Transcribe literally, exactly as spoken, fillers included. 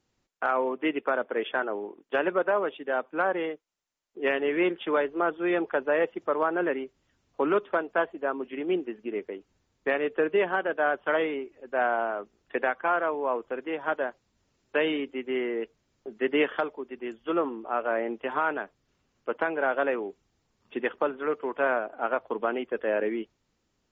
او دې دپاره پریشانه وو. جالبه دا وه چې د پلار یعنې ویل چې وایي زما زوی هم قضایسي پروا نه لري، خو لطفا تاسې دا مجرمین دزګیرې کوي. یعنې تر دې حده دا سړی د فداکاره و او تر دې حده دی د دې د دې خلکو د دې ظلم هغه انتها نه په تنګ راغلی و چې د خپل زړه ټوټه هغه قربانۍ ته تیاروي.